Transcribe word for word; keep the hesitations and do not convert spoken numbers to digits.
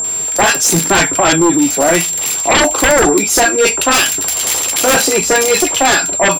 That's the Magpie movie play. Oh cool, he sent me a cap. First thing he sent me is a cap of